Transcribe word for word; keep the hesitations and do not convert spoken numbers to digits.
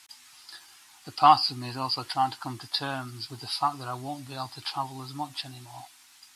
The part of me is also trying to come to terms with the fact that I won't be able to travel as much anymore.